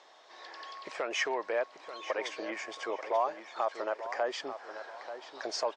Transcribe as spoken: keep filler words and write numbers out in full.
If you're unsure about what extra nutrients to apply after an application, consult